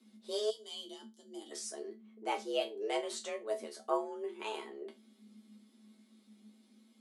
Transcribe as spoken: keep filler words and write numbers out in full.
He made up the medicine that he administered with his own hand.